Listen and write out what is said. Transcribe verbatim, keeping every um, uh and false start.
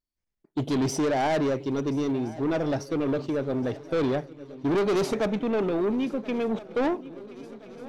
y que lo hiciera Arya, que no tenía ninguna relación o lógica con la historia. Yo creo que de ese capítulo lo único que me gustó